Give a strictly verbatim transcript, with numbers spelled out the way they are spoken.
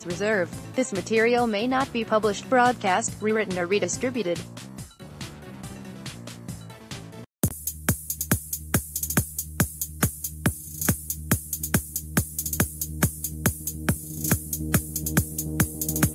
Reserve. This material may not be published, broadcast, rewritten or redistributed.